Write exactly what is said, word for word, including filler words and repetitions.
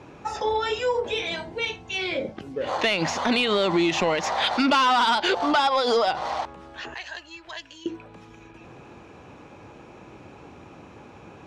Boy, you getting wicked. Thanks. I need a little reassurance. Bala, bala. Hi, Huggy Wuggy.